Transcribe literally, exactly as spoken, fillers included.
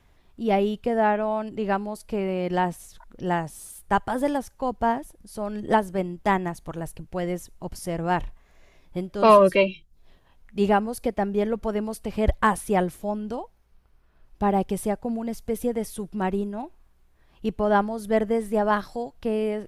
y ahí quedaron, digamos que las, las tapas de las copas son las ventanas por las que puedes observar. Oh, Entonces, ok. digamos que también lo podemos tejer hacia el fondo para que sea como una especie de submarino y podamos ver desde abajo qué,